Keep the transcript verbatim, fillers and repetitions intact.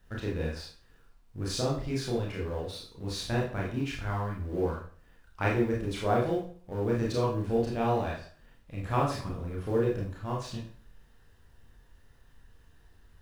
to this, with some peaceful intervals, was spent by each power in war, either with its rival or with its own revolted allies, and consequently afforded them constant